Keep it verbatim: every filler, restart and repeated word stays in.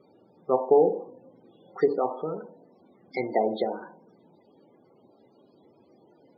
Rocco, Christopher, and Daija.